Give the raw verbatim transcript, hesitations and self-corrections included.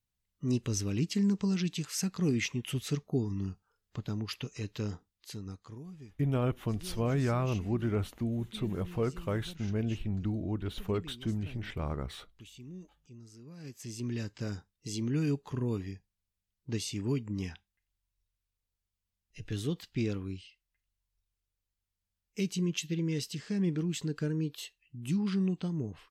Непозволительно положить их в сокровищницу церковную, потому что это цена крови. Innerhalb von zwei Jahren wurde das Duo zum erfolgreichsten männlichen Duo des volkstümlichen Schlagers. Посему и называется земля-то землею крови до сего дня. Эпизод первый. Этими четырьмя стихами берусь накормить дюжину томов,